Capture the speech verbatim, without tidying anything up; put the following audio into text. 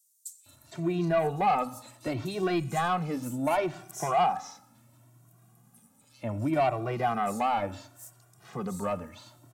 We know love, that he laid down his life for us. And we ought to lay down our lives for the brothers.